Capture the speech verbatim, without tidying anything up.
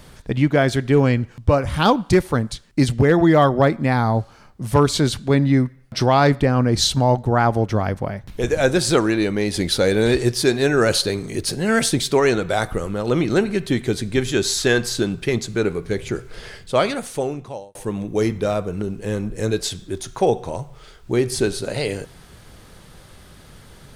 that you guys are doing. But how different is where we are right now versus when you drive down a small gravel driveway? Uh, this is a really amazing site, and it's an interesting it's an interesting story in the background. Now, let me let me get to it because it gives you a sense and paints a bit of a picture. So I get a phone call from Wade Dobbin, and and, and it's it's a cold call. Wade says, "Hey,